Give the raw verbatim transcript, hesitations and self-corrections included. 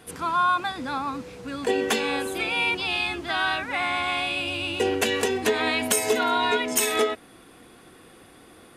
Come along, we'll be dancing in the rain.